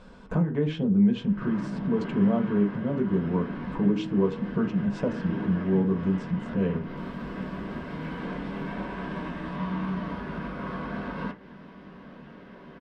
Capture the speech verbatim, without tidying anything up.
The congregation of the mission priests was to inaugurate another good work for which there was an urgent necessity in the world of Vincent's day.